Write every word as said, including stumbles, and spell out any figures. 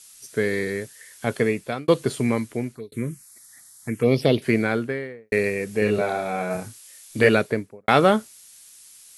este, acreditando, te suman puntos, ¿no? Entonces al final de, de, de la, de la temporada,